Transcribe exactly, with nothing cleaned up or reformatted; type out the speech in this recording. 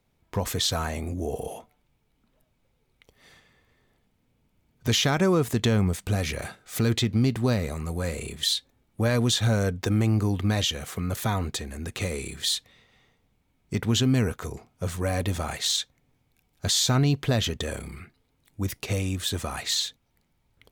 prophesying war. The shadow of the dome of pleasure floated midway on the waves, where was heard the mingled measure from the fountain and the caves. It was a miracle of rare device, a sunny pleasure dome with caves of ice.